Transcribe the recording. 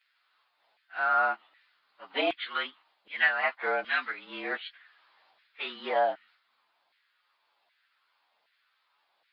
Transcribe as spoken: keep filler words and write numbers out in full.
Uh, eventually, you know, after a number of years, he, uh,